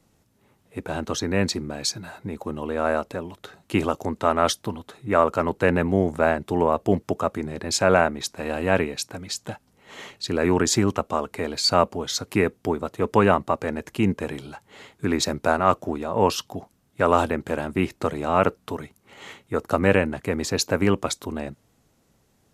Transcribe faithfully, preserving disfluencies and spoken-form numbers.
Eipä hän tosin ensimmäisenä, niin kuin oli ajatellut, kihlakuntaan astunut ja alkanut ennen muun väen tuloa pumppukapineiden säläämistä ja järjestämistä, sillä juuri siltapalkeille saapuessa kieppuivat jo pojanpapenet kinterillä, Ylisempään Aku ja Osku ja Lahdenperän Vihtori ja Artturi, jotka meren näkemisestä vilpastuneen